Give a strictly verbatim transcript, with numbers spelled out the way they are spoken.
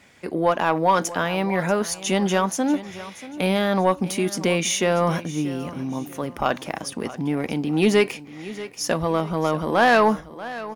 What I Want. I am your host, Jen Johnson, and welcome to today's show, the monthly podcast with newer indie music. So hello, hello, hello.